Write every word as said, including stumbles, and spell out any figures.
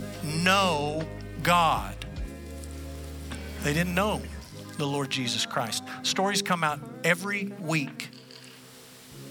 know God. They didn't know the Lord Jesus Christ. Stories come out every week